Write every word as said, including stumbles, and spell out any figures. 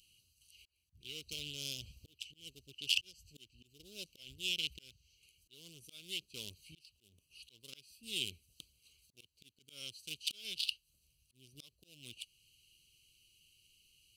И вот он очень много путешествует в Европу, Америка, и он заметил фишку, что в России, вот ты когда встречаешь незнакомый